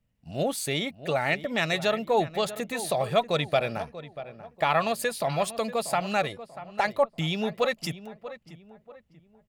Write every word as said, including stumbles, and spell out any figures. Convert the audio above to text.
ମୁଁ ସେଇ କ୍ଲାଏଣ୍ଟ ମ୍ୟାନେଜରଙ୍କ ଉପସ୍ଥିତି ସହ୍ୟ କରିପାରେନା, କାରଣ ସେ ସମସ୍ତଙ୍କ ସାମ୍ନାରେ ତାଙ୍କ ଟିମ୍ ଉପରେ ଚିৎ